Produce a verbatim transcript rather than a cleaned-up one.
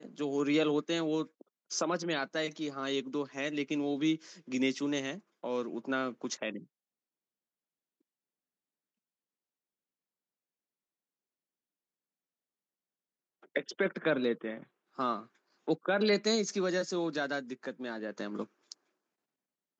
जो रियल होते हैं वो समझ में आता है कि हाँ एक दो हैं, लेकिन वो भी गिने चुने हैं और उतना कुछ है नहीं। एक्सपेक्ट कर लेते हैं। हाँ, वो कर लेते हैं, इसकी वजह से वो ज्यादा दिक्कत में आ जाते हैं हम लोग।